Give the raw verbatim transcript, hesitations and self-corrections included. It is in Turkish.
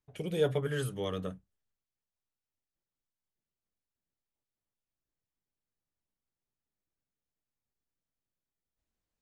Turu da yapabiliriz bu arada.